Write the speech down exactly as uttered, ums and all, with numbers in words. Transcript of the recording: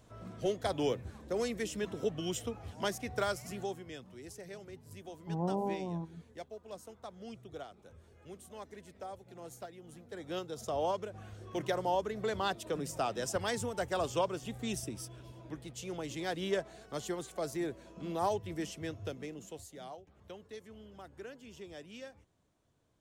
Roncador. Então é um investimento robusto, mas que traz desenvolvimento. Esse é realmente desenvolvimento oh. na veia. E a população está muito grata. Muitos não acreditavam que nós estaríamos entregando essa obra, porque era uma obra emblemática no estado. Essa é mais uma daquelas obras difíceis, porque tinha uma engenharia, nós tivemos que fazer um alto investimento também no social. Então teve uma grande engenharia.